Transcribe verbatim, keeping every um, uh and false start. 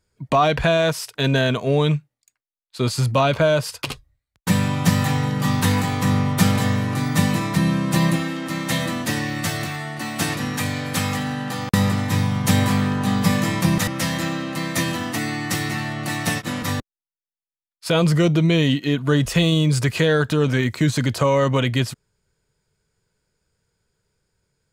bypassed and then on. So this is bypassed. Sounds good to me. It retains the character of the acoustic guitar, but it gets